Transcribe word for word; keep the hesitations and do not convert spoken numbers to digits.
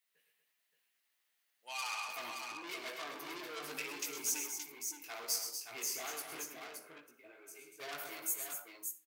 Um, me, I found three doors of H V A C house. His guys put it together. It was eight bathrooms.